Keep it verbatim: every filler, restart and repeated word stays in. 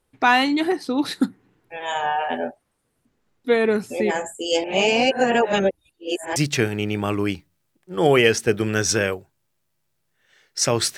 Para el niño Jesús, Claro, pero sí. mira, si e negro, come Zice în inima lui, nu este Dumnezeu. Sau